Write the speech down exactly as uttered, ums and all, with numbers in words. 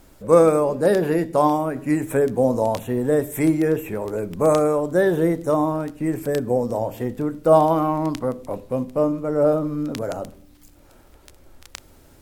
Bord des étangs, qu'il fait bon danser les filles sur le bord des étangs, qu'il fait bon danser tout le temps. Voilà.